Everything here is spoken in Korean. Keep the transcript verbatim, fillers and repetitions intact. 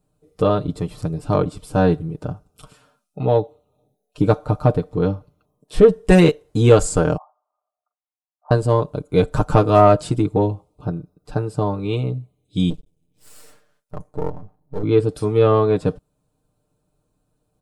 이천십사 년 사월 이십사일입니다. 뭐 기가 각하됐고요. 칠 대 이였어요. 찬성, 각하가 칠이고 반, 찬성이 이였고 여기에서 두 명의 재판